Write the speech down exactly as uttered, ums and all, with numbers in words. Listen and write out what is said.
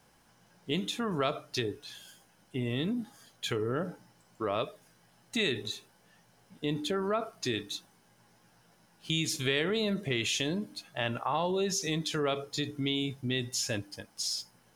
Interrupted. In-ter-rup-did. Interrupted. He's very impatient and always interrupted me mid-sentence.